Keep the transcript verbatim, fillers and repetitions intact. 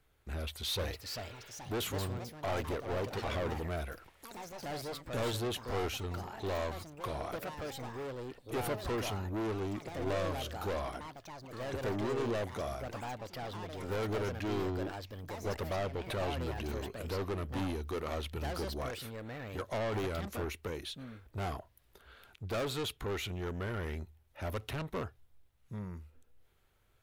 has to say. Has to say. Has to say. This, this one, one ought to get right to the heart of the matter. Does this, does this person, does this person love, love God? If a person really loves if a person God, really loves God, God if they really love God, what the Bible tells them to do, they're going to do what the Bible tells them to do, and they're going to be a good husband and good wife. You're already on first base. Hmm. Now, does this person you're marrying have a temper? Hmm.